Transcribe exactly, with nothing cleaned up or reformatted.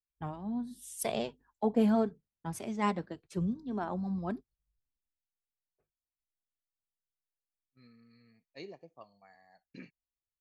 nó sẽ ok hơn, nó sẽ ra được cái trứng như mà ông mong muốn. Ừm, ý là cái phần mà